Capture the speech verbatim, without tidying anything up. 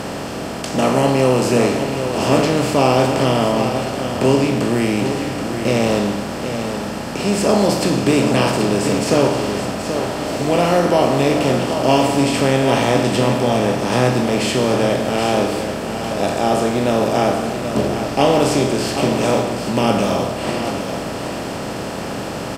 Now Romeo is a one hundred five pound bully breed, and he's almost too big not to listen. So when I heard about Nick and off-leash training, I had to jump on it. I had to make sure that I've, I was like, you know, I, I want to see if this can help my dog.